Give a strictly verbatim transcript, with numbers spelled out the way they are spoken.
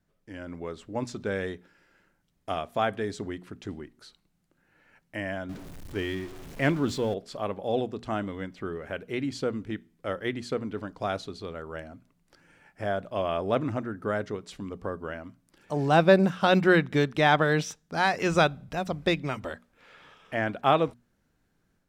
and was once a day, uh, five days a week for two weeks. And the end results out of all of the time I went through, I had eighty-seven people, or eighty-seven different classes that I ran, had uh, eleven hundred graduates from the program. eleven hundred, good gabbers. That is a, that's a big number. And out of